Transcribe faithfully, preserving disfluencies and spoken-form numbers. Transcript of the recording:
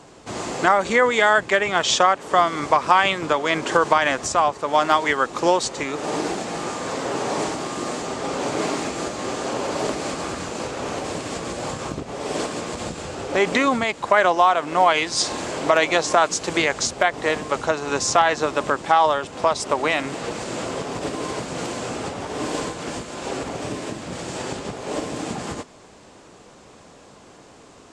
Now here we are getting a shot from behind the wind turbine itself, the one that we were close to. They do make quite a lot of noise, but I guess that's to be expected because of the size of the propellers plus the wind.